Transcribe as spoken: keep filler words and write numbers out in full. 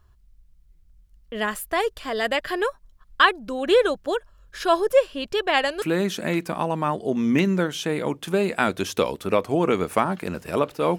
রাস্তায় খেলা দেখানো আর দড়ির ওপর সহজে হেঁটে বেড়ানো. Vlees eten allemaal om minder C O twee uit te stoten. Dat horen we vaak en het helpt ook.